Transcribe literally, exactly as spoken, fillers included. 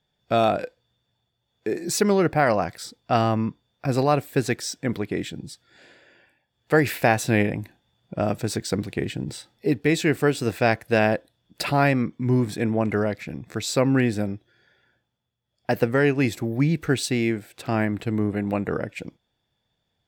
uh, similar to parallax, um, has a lot of physics implications. Very fascinating uh, physics implications. It basically refers to the fact that time moves in one direction. For some reason, at the very least, we perceive time to move in one direction.